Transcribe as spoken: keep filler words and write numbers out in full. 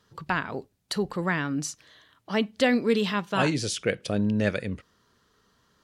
talk about, talk around. I don't really have that. I use a script. I never improv.